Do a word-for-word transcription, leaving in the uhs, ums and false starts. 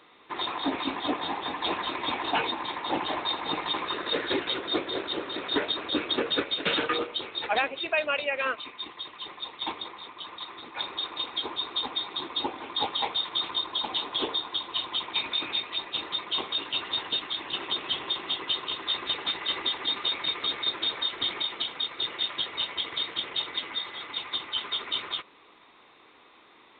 अगा किसी भाई मारी अगा